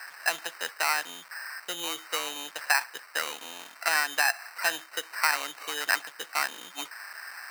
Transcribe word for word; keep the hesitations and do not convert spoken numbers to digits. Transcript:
emphasis on the new thing, the fastest thing, and that tends to tie into an emphasis on youth